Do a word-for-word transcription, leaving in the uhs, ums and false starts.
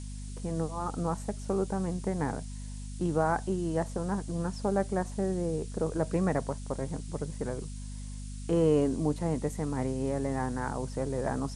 que no, no hace absolutamente nada y va y hace una, una sola clase de, creo, la primera, pues, por ejemplo, por decir algo, eh, mucha gente se marea, le da náuseas, le da no